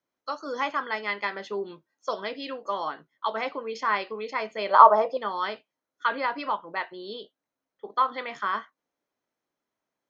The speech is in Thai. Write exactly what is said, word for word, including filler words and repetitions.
ก็คือให้ทำรายงานการประชุมส่งให้พี่ดูก่อนเอาไปให้คุณวิชัยคุณวิชัยเซ็นแล้วเอาไปให้พี่น้อยคราวที่แล้วพี่บอกหนูแบบนี้ถูกต้องใช่ไหมคะ